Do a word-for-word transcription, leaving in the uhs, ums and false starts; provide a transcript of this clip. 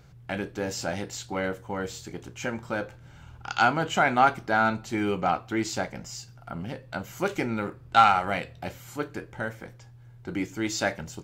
edit this, I hit square, of course, to get the trim clip. I'm going to try and knock it down to about three seconds. I'm hit, I'm flicking the, ah, right, I flicked it perfect to be three seconds.